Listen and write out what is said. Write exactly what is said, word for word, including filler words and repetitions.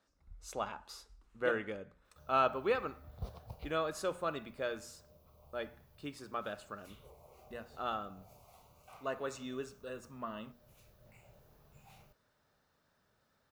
slaps. Very yeah. good. Uh, but we haven't, you know, it's so funny because, like, Keeks is my best friend. Yes. Um, Likewise, you is, is mine.